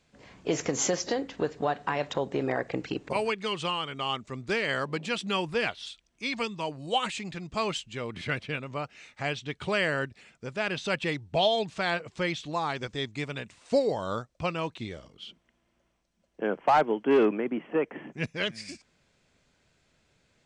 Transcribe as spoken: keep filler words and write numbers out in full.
is consistent with what I have told the American people. Oh, it goes on and on from there, but just know this. Even the Washington Post, Joe diGenova, has declared that that is such a bald-faced lie that they've given it four Pinocchios. Uh, five will do, maybe six.